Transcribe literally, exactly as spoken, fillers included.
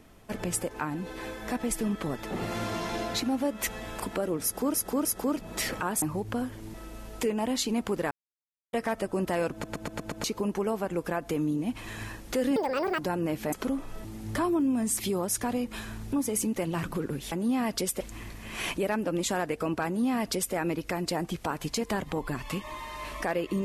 peste ani, ca peste un pod. Și mă văd cu părul scurt, scurt, scurt, asă în hupă, tânără și nepudrat, răcată cu un taior și cu un pulover lucrat de mine, târând, Doamne Fespru, ca un mânsfios care nu se simte în largul lui. Aceste... Eram domnișoara de companie acestei americance antipatice, dar bogate, care